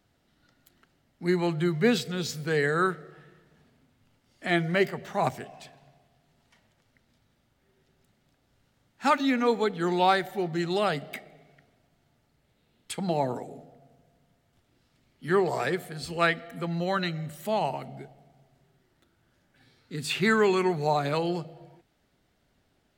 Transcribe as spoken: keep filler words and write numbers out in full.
We will do business there and make a profit. How do you know what your life will be like tomorrow? Your life is like the morning fog. It's here a little while,